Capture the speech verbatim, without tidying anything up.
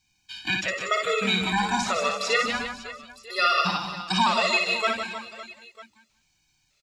Että lapsia ja haaveilemaan.